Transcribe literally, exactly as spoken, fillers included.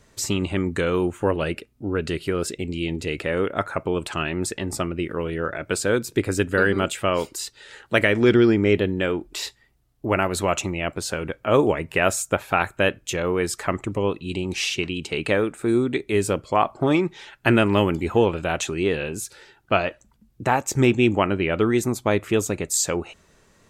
seen him go for like ridiculous Indian takeout a couple of times in some of the earlier episodes, because it very mm-hmm. much felt like I literally made a note when I was watching the episode. Oh, I guess the fact that Joe is comfortable eating shitty takeout food is a plot point. And then lo and behold, it actually is. But that's maybe one of the other reasons why it feels like it's so